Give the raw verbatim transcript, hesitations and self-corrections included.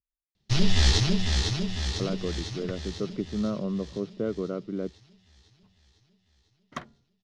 Halakorik, beraz, etorkizuna ondo josteak korapilatxo.